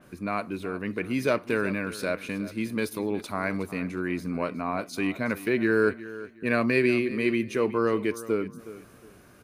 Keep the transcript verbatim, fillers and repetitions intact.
is not deserving, but he's up there in interceptions. He's missed a little time with injuries and whatnot. So you kind of figure, you know, maybe maybe Joe Burrow gets the